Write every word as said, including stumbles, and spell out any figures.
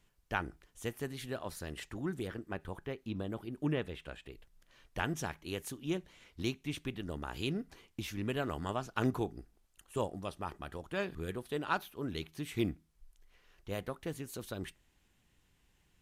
Dann setzt er sich wieder auf seinen Stuhl, während meine Tochter immer noch in Unterwäsche da steht. Dann sagt er zu ihr, leg dich bitte nochmal hin, ich will mir da nochmal was angucken. So, und was macht meine Tochter? Hört auf den Arzt und legt sich hin. Der Herr Doktor sitzt auf seinem Stuhl.